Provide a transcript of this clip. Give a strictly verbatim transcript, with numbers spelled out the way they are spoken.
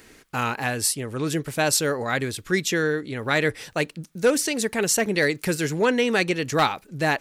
uh, as, you know, religion professor, or I do as a preacher, you know, writer. Like those things are kind of secondary because there's one name I get to drop that